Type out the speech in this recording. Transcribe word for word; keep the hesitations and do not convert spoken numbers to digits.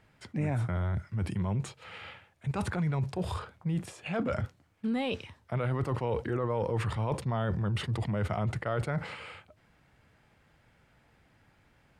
ja. met, uh, met iemand. En dat kan hij dan toch niet hebben. Nee. En daar hebben we het ook wel eerder wel over gehad, maar, maar misschien toch om even aan te kaarten.